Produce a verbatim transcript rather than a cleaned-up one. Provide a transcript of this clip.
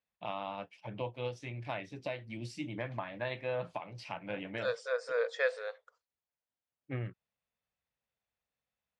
啊、很多歌星他也是在游戏里面买那个房产的，有没有？是是是，确实。嗯